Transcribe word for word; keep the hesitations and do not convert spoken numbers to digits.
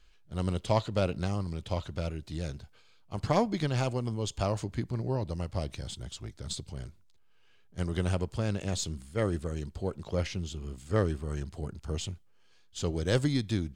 And I'm going to talk about it now, and I'm going to talk about it at the end. I'm probably going to have one of the most powerful people in the world on my podcast next week. That's the plan. And we're going to have a plan to ask some very, very important questions of a very, very important person. So whatever you do,